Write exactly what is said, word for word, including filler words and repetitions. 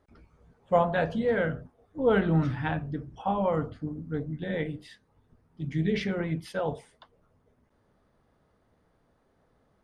From that year, Uerlun had the power to regulate the judiciary itself.